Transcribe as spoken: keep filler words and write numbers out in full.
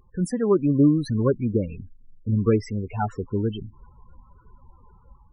Consider what you lose and what you gain in embracing the Catholic religion.